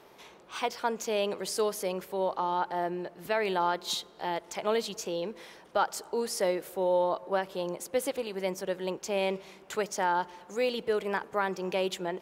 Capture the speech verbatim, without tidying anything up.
headhunting, resourcing for our um, very large uh, technology team, but also for working specifically within sort of LinkedIn, Twitter, really building that brand engagement